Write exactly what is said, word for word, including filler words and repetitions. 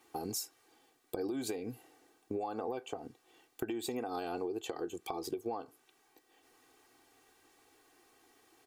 by losing one electron, producing an ion with a charge of positive one.